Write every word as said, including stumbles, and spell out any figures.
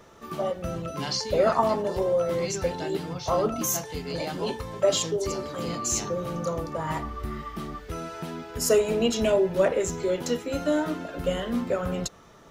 Um, they're omnivores, they eat bugs, they eat vegetables and plants, greens, all of that. So you need to know what is good to feed them. Again, going into